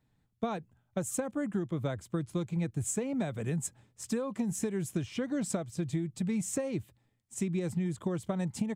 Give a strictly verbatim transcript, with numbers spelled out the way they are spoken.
But a separate group of experts looking at the same evidence still considers the sugar substitute to be safe. C B S News correspondent Tina